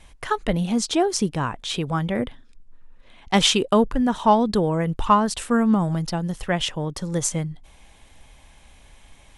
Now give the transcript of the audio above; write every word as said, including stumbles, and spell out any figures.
company has Josie got?" she wondered, as she opened the hall door and paused for a moment on the threshold to listen.